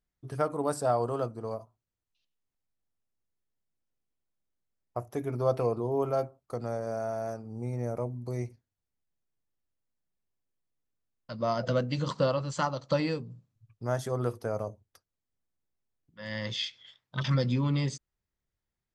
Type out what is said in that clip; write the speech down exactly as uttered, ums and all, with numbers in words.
كنت فاكره بس هقوله لك دلوقتي. هفتكر دلوقتي اقوله لك. كان مين يا ربي؟ طب طب اديك اختيارات اساعدك طيب. ماشي، قول لي اختيارات. ماشي. احمد يونس،